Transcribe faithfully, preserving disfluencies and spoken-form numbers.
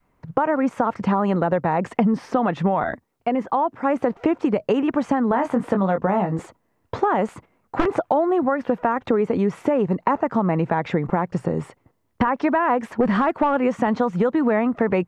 buttery soft Italian leather bags, and so much more. And is all priced at fifty to eighty percent less than similar brands. Plus, Quince only works with factories that use safe and ethical manufacturing practices. Pack your bags with high-quality essentials you'll be wearing for vacation.